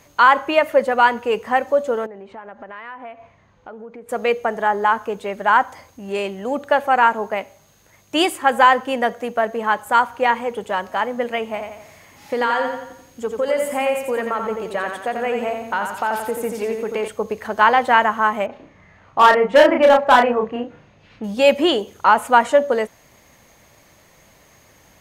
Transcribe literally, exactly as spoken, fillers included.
RPF जवान के घर को चोरों ने निशाना बनाया है। अंगूठी समेत पंद्रह लाख के जेवरात ये लूट कर फरार हो गए। तीस हजार की नकदी पर भी हाथ साफ किया है, जो जानकारी मिल रही है। फिलहाल जो पुलिस है इस पूरे मामले की जांच कर रही है। आसपास के सीसीटीवी फुटेज को भी खंगाला जा रहा है और जल्द गिरफ्तारी होगी, ये भी आश्वासन पुलिस